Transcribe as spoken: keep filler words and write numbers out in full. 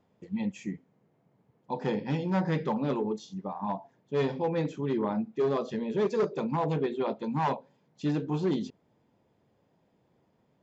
里面去。OK， 哎，应该可以懂那个逻辑吧？哈、哦，所以后面处理完丢到前面，所以这个等号特别重要，等号其实不是以前。